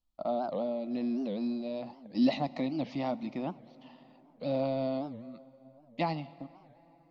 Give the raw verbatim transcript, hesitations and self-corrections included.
آه، آه، لل- لل- اللي احنا اتكلمنا فيها قبل كده. آه، يعني